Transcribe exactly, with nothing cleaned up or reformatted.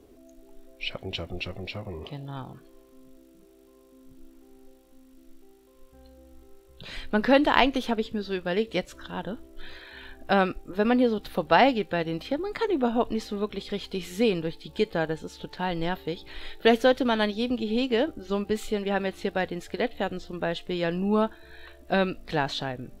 Schaffen, schaffen, schaffen, schaffen. Genau. Man könnte eigentlich, habe ich mir so überlegt, jetzt gerade, ähm, wenn man hier so vorbeigeht bei den Tieren, man kann überhaupt nicht so wirklich richtig sehen durch die Gitter. Das ist total nervig. Vielleicht sollte man an jedem Gehege so ein bisschen, wir haben jetzt hier bei den Skelettpferden zum Beispiel ja nur ähm, Glasscheiben.